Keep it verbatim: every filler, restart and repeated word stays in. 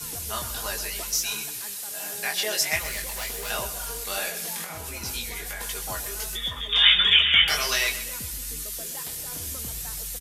unpleasant. You can see uh, Nachel is handling it quite well, but probably is eager to get back to a more neutral. Got a leg.